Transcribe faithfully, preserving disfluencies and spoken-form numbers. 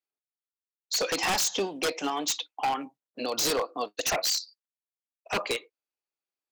So it has to get launched on node zero, node the choice. Okay.